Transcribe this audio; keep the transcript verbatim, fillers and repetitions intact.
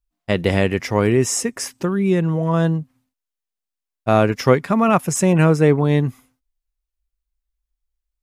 Head-to-head, Detroit is six three and one. Uh, Detroit coming off a San Jose win.